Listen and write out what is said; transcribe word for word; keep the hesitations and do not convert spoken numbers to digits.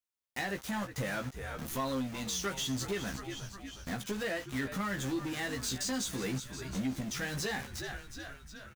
Add Account tab following the instructions given. After that, your cards will be added successfully and you can transact.